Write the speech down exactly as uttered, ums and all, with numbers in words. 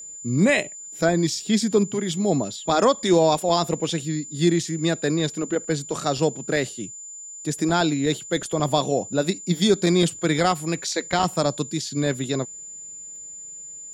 Ναι, θα ενισχύσει τον τουρισμό μας. Παρότι ο, ο άνθρωπος έχει γυρίσει μια ταινία στην οποία παίζει το χαζό που τρέχει και στην άλλη έχει παίξει το ναυαγό. Δηλαδή, οι δύο ταινίες που περιγράφουν ξεκάθαρα το τι συνέβη για να